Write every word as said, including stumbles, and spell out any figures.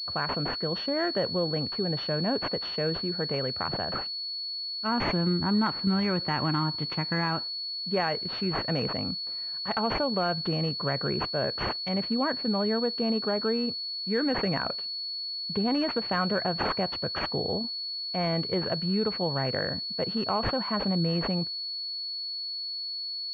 class on Skillshare that we'll link to in the show notes that shows you her daily process. Awesome. I'm not familiar with that one. I'll have to check her out. Yeah, she's amazing. I also love Danny Gregory's books. And if you aren't familiar with Danny Gregory, you're missing out. Danny is the founder of Sketchbook School and is a beautiful writer, but he also has an amazing